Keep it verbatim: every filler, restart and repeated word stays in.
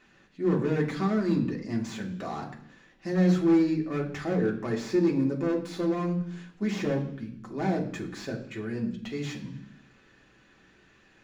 "You are very kind," answered Dot, "and as we are tired by sitting in the boat so long, we shall be glad to accept your invitation."